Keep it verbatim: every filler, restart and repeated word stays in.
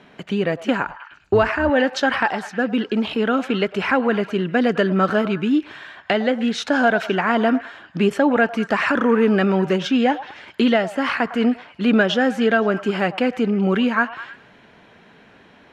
وحاولت شرح أسباب الانحراف التي حولت البلد المغاربي الذي اشتهر في العالم بثورة تحرر نموذجية إلى ساحة لمجازر وانتهاكات مريعة